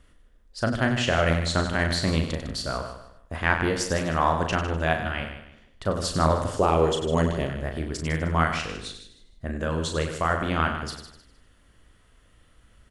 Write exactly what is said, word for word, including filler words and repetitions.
sometimes shouting, sometimes singing to himself, the happiest thing in all the jungle that night, till the smell of the flowers warned him that he was near the marshes, and those lay far beyond his